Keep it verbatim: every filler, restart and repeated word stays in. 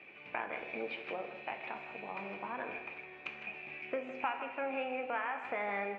about an inch float effect off the wall on the bottom. This is Poppy from Hanger Glass, and